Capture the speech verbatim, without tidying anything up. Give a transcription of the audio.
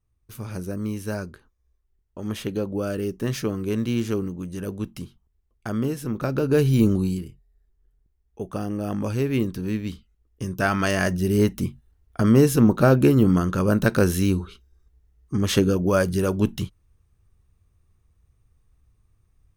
Haza amaizi aga omushega gwareeta enshonga endiijo nigugira guti amaizi nk'aga gahingwire okangambaho ebintu bibi entaama yagira eti amaizi nk'aga enyuma nkaba ntakaziihwe omushega gwagira guti.